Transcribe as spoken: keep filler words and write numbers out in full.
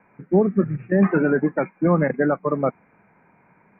Il corso di Scienze dell'Educazione e della Formazione